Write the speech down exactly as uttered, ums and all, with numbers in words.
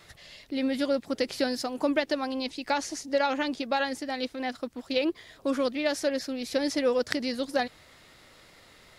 Les mesures de protection sont complètement inefficaces, c'est de l'argent qui est balancé dans les fenêtres pour rien. Aujourd'hui, la seule solution, c'est le retrait des ours dans les...